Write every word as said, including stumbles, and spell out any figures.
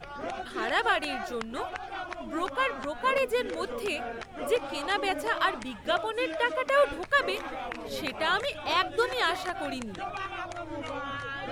ভাড়া বাড়ির জন্য ব্রোকার ব্রোকারেজের মধ্যে যে কেনা বেচা আর বিজ্ঞাপনের টাকাটাও ঢোকাবে সেটা আমি একদমই আশা করিনি।